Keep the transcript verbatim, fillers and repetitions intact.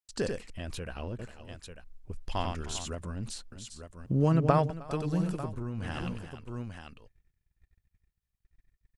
Stick, answered Alec, with ponderous reverence. One about the length of a broom handle.